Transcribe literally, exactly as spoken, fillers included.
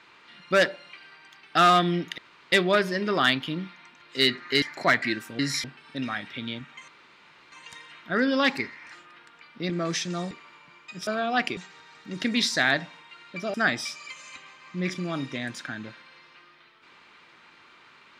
But um, it was in The Lion King. It is quite beautiful, is in my opinion. I really like it. Emotional. It's I like it. It can be sad. It's nice. It makes me want to dance, kind of.